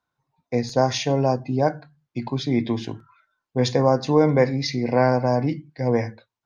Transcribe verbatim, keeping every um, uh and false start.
Ezaxolatiak ikusi dituzu, beste batzuen begi zirrararik gabeak.